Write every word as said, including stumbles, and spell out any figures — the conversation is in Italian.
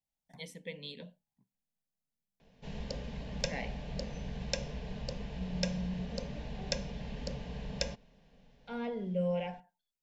Agnese Pennilo. Ok. Allora,